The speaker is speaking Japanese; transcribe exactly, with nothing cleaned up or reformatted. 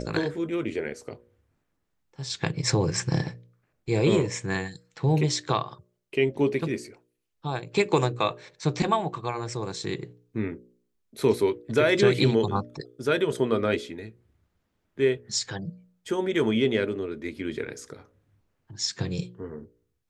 かね。豆腐料理じゃないですか。確かにそうですね。いや、いいでうん。すね。豆け、飯か。健康的ちょ、ですよ。はい。結構なんか、その手間もかからなそうだし、うん。そうそう。めちゃく材ちゃいいか料費も、なって。材料もそんなないしね。で、確かに。調味料も家にあるのでできるじゃないですか。確かに。うん。